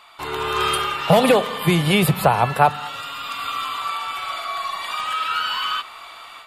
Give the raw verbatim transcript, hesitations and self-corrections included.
หงส์หยก วี ยี่สิบสาม ครับ